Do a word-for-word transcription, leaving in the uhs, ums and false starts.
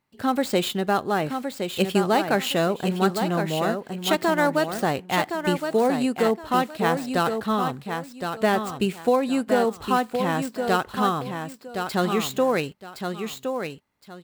Conversation about life. Conversation if you like life. Our show and if want to like know more, check out our website at before you go podcast dot com. That's before you go podcast dot com. Tell your story. Tell your story.